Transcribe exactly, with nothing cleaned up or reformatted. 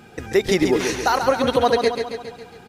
দেখিয়ে দিব। তারপর কিন্তু তোমাদেরকে